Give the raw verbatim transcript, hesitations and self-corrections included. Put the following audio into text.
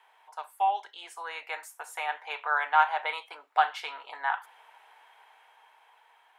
to fold easily against the sandpaper and not have anything bunching in that.